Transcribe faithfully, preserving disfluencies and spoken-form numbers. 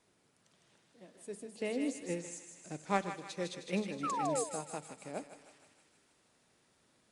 So Saint James is a part of the Church of England in South Africa.